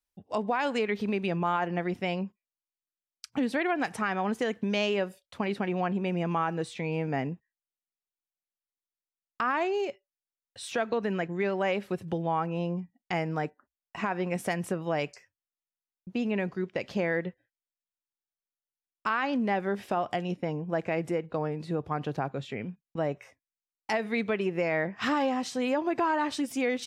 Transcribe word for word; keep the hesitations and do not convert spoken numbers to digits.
a while later, he made me a mod and everything. It was right around that time. I want to say like May of twenty twenty-one. He made me a mod in the stream, and I struggled in like real life with belonging and like having a sense of like being in a group that cared. I never felt anything like I did going to a Pancho Taco stream. Like everybody there. Hi, Ashley. Oh my God, Ashley's here. She's